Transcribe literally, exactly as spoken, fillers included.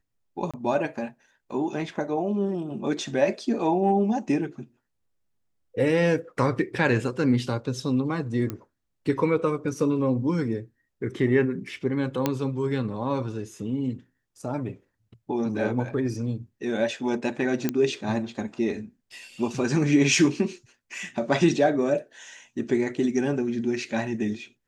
Porra, bora, cara. Ou a gente pega um Outback ou um Madeira, cara. É, tava, pe- cara, exatamente, tava pensando no Madeiro. Porque como eu tava pensando no hambúrguer, eu queria experimentar uns hambúrguer novos, assim, sabe? Pô, Comer alguma é, coisinha. eu acho que vou até pegar o de duas carnes, cara, que vou fazer um jejum a partir de agora e pegar aquele grandão de duas carnes deles.